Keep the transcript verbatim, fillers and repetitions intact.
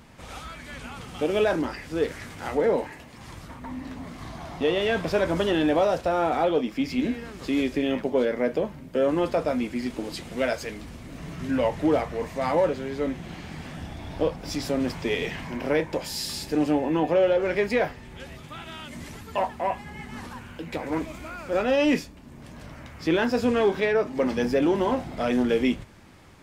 Carga el arma, sí, a huevo. Ya, ya, ya, empezar la campaña en Nevada está algo difícil. Sí, tiene un poco de reto, pero no está tan difícil como si jugaras en locura, por favor. Eso sí son, oh, sí son este retos. Tenemos un agujero de la emergencia. Oh, oh. Ay, cabrón. ¡Esperanéis! Si lanzas un agujero, bueno, desde el uno, ay, no le di.